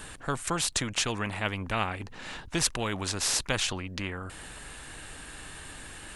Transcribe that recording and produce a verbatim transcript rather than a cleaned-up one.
Her first two children having died, this boy was especially dear.